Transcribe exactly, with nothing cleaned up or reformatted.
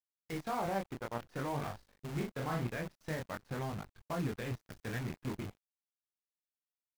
ei saa rääkida Barcelonast ning mitte mainida F C Barcelonat, paljude eestlaste lemmikklubi.